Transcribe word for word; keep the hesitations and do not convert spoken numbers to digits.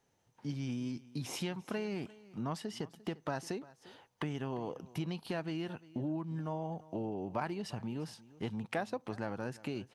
Y, y siempre, no sé si a ti te pase, pero tiene que haber uno o varios amigos. En mi caso, pues la verdad es que